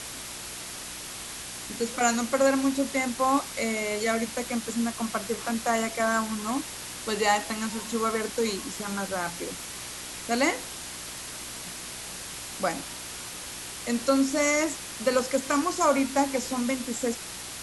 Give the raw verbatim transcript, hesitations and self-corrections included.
Entonces, para no perder mucho tiempo, eh, ya ahorita que empiecen a compartir pantalla cada uno, pues ya tengan su archivo abierto y, y sea más rápido. ¿Sale? Bueno, entonces, de los que estamos ahorita, que son veintiséis